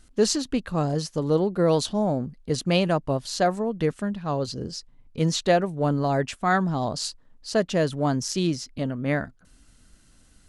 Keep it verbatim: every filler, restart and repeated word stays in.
This is because the little girl's home is made up of several different houses instead of one large farmhouse, such as one sees in America.